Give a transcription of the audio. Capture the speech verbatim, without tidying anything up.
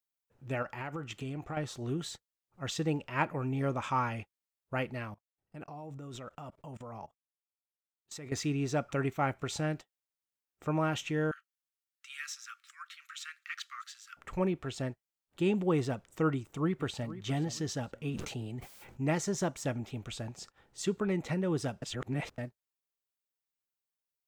their average game price loose are sitting at or near the high right now, and all of those are up overall. Sega C D is up thirty-five percent from last year. D S is up fourteen percent. Xbox is up twenty percent. Game Boy is up thirty-three percent. Genesis up eighteen percent. N E S is up seventeen percent. Super Nintendo is up seven percent.